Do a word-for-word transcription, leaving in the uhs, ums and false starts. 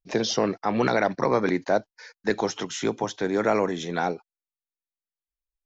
Els ítems són amb una gran probabilitat de construcció posterior a l'original.